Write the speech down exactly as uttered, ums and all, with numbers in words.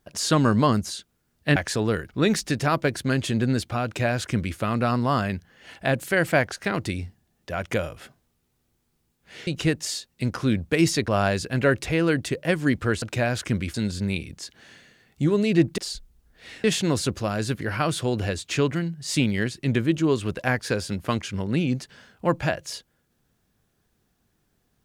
summer months, and Fairfax Alert. Links to topics mentioned in this podcast can be found online at fairfax county dot gov. Kits include basic supplies and are tailored to every person's podcast can be person's needs. You will need additional supplies if your household has children, seniors, individuals with access and functional needs, or pets.